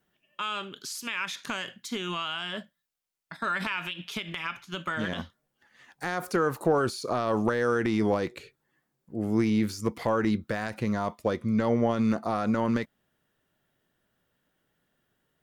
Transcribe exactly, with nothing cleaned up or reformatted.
Um, smash cut to uh, her having kidnapped the bird. Yeah. After, of course, uh, Rarity, like, leaves the party backing up. Like, no one, uh, no one makes